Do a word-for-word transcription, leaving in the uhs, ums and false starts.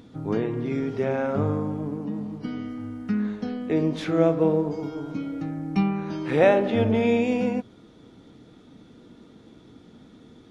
When you're down in trouble and you need